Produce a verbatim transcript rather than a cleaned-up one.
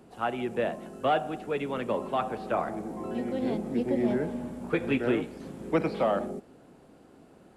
How do you bet? Bud, which way do you want to go, clock or star? You go ahead. You go ahead. Quickly, please. With a star.